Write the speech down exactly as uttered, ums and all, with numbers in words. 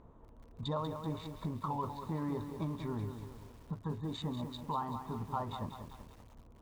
Jellyfish can cause serious injuries, the physician explains to the patient.